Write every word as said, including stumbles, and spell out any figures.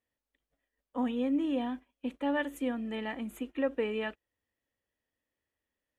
Hoy en día, esta versión de la enciclopedia